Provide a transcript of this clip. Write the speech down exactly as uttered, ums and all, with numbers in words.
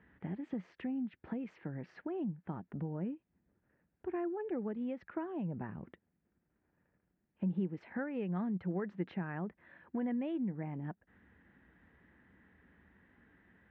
"That is a strange place for a swing," thought the boy. "But I wonder what he is crying about." And he was hurrying on towards the child when a maiden ran up.